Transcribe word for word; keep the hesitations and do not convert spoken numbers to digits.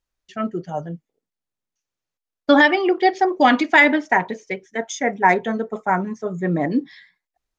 from two thousand four. So having looked at some quantifiable statistics that shed light on the performance of women